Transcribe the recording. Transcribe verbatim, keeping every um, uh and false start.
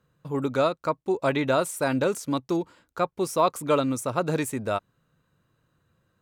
ಹುಡುಗ ಕಪ್ಪು Adidas sandals ಮತ್ತು ಕಪ್ಪು ಸಾಕ್ಸ್ಗಳನ್ನು ಸಹ ಧರಿಸಿದ್ದ.